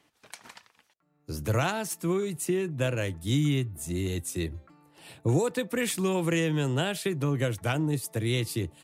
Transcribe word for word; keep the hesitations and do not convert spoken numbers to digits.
Здравствуйте, дорогие дети! Вот и пришло время нашей долгожданной встречи,